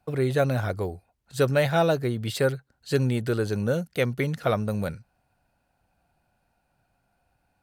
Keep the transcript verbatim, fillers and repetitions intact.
माब्रै जानो हागौ जोबनायहालागै बिसोर जोंनि दोलोजोंनो केम्पेइन खालामदोंमोन।